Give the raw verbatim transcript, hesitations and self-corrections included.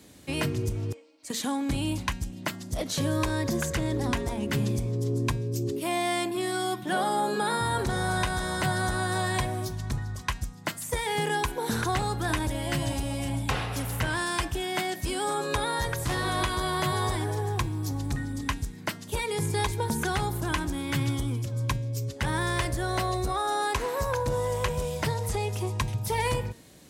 So show me that you understand, I like it. Can you blow my mind? Set off my whole body. If I give you my time, can you snatch my soul from it? I don't wanna wait. Come take it, take